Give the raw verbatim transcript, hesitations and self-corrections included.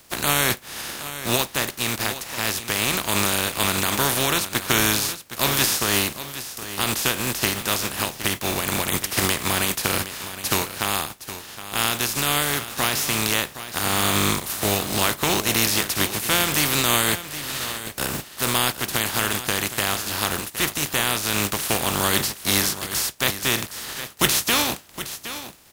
know what that impact has been on the on the number of orders, because obviously uncertainty doesn't help people when wanting to commit money to to a car. Uh, there's no pricing yet um, for local. It is yet to be confirmed, even though uh, the mark between one hundred thirty thousand to one hundred fifty thousand before on roads is expected, which still which still